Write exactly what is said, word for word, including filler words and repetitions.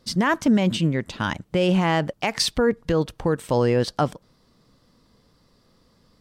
not to mention your time. They have expert built portfolios of